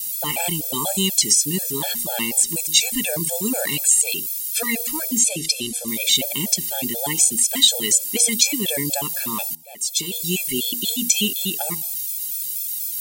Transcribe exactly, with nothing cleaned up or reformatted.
by adding volume to smooth live lines with Juvederm Volure X C. For important safety information and to find a licensed specialist, visit Juvederm dot com. That's J U V E D E R